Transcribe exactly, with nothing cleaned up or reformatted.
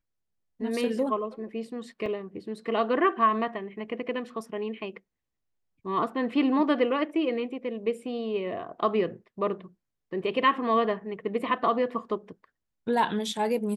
نفس ماشي اللون. خلاص، مفيش مشكلة مفيش مشكلة، اجربها عامة، احنا كده كده مش خسرانين حاجة. ما هو اصلا في الموضة دلوقتي ان انتي تلبسي ابيض برضو، انتي اكيد عارفة الموضوع ده، انك تلبسي حتى ابيض في خطوبتك. لا مش عاجبني